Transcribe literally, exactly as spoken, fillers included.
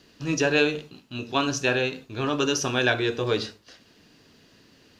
ને જ્યારે મૂકવાનો છે ત્યારે ઘણો બધો સમય લાગી જતો હોય છે.